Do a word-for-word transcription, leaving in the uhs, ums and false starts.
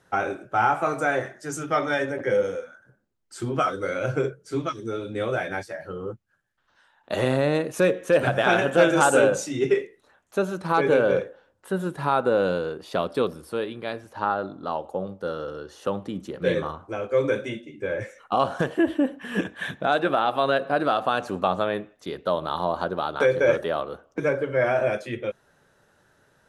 把把它放在就是放在那个厨房的厨房的牛奶拿起来喝，哎，所以所以他等下这是他就生他的，气。这是他对对的，对，这是他的小舅子，所以应该是她老公的兄弟姐妹对，吗？老公的弟弟，对好，然后就把它放在，他就把它放在厨房上面解冻，然后他就把它拿去喝对对，掉了。他就被他拿去喝。